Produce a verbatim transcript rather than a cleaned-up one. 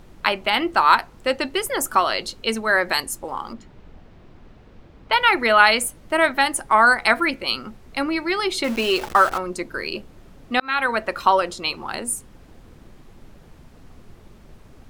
I then thought that the business college is where events belonged. Then I realized that events are everything, and we really should be our own degree, no matter what the college name was.